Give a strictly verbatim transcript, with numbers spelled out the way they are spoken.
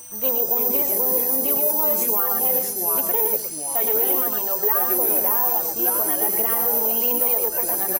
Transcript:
Dibu un, un, un dibujo de su ángel diferente. O sea, yo me lo imagino blanco, dorado, así, con alas grandes, muy lindo, y otro personaje